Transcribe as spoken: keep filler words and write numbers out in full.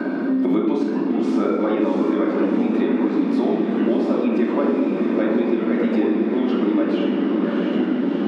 Выпуск курса военного обозревателя Дмитрием Кузнецовым о событиях войны. Поэтому, если вы хотите лучше понимать жизнь,